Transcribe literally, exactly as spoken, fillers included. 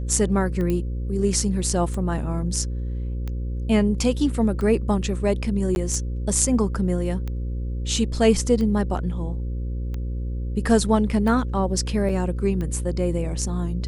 said Marguerite, releasing herself from my arms, and taking from a great bunch of red camellias a single camellia, she placed it in my buttonhole. Because one cannot always carry out agreements the day they are signed.